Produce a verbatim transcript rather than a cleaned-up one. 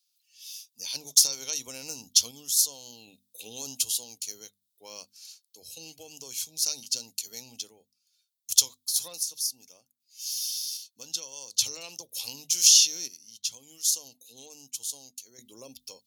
네, 한국 사회가 이번에는 정율성 공원 조성 계획과 또 홍범도 흉상 이전 계획 문제로 무척 소란스럽습니다. 먼저 전라남도 광주시의 이 정율성 공원 조성 계획 논란부터